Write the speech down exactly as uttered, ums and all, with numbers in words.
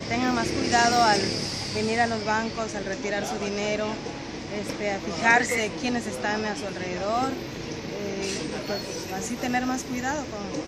Tengan más cuidado al venir a los bancos, al retirar su dinero, este, a fijarse quiénes están a su alrededor, eh, pues así tener más cuidado con